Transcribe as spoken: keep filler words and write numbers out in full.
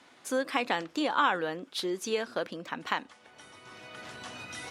兹开展第二轮直接和平谈判。